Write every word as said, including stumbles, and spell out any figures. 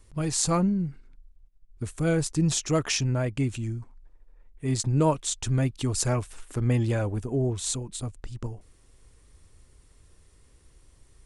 My son, the first instruction I give you is not to make yourself familiar with all sorts of people.